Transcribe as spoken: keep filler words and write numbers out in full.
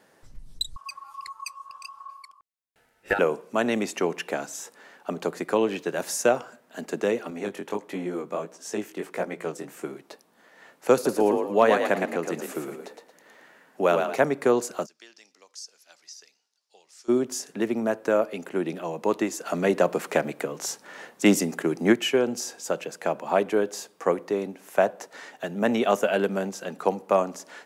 Hello, my name is George Cass. I'm a toxicologist at EFSA, and today I'm here to talk to you about the safety of chemicals in food. First of all, why are chemicals in food? Well, chemicals are the building blocks of everything. All foods, living matter, including our bodies, are made up of chemicals. These include nutrients, such as carbohydrates, protein, fat, and many other elements and compounds